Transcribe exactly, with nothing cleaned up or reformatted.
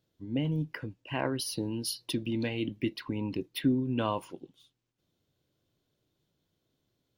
There are many comparisons to be made between the two novels.